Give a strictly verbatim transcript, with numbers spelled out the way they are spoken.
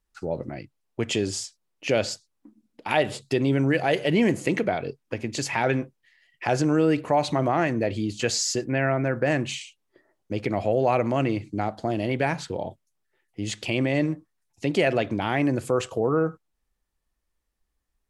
through all the night, which is just, I just didn't even, re- I, I didn't even think about it. Like it just hadn't, hasn't really crossed my mind that he's just sitting there on their bench, making a whole lot of money, not playing any basketball. He just came in. I think he had like nine in the first quarter.